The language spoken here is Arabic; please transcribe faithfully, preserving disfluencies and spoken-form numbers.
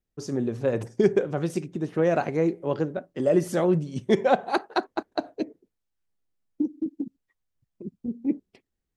الموسم اللي فات فمسك كده شويه راح جاي واخد ده الهلال السعودي